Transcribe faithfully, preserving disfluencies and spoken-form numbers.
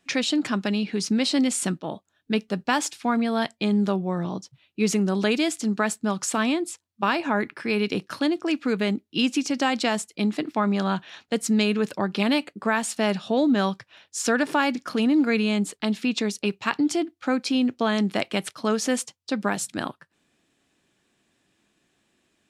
nutrition company whose mission is simple: make the best formula in the world. Using the latest in breast milk science, ByHeart created a clinically proven, easy-to-digest infant formula that's made with organic, grass-fed whole milk, certified clean ingredients, and features a patented protein blend that gets closest to breast milk.